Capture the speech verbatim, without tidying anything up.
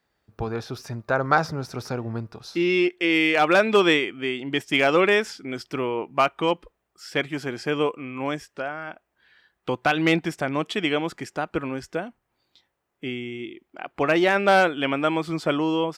poder sustentar más nuestros argumentos. Y eh, hablando de, de investigadores, nuestro backup, Sergio Cerecedo, no está totalmente esta noche, digamos que está, pero no está. Eh, por ahí anda, le mandamos un saludo.